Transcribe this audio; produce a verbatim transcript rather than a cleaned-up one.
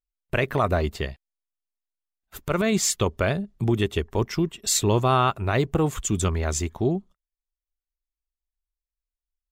Prekladajte. V prvej stope budete počuť slová najprv v cudzom jazyku,